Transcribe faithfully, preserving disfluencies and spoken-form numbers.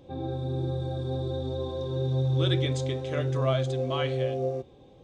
Litigants get characterized in my head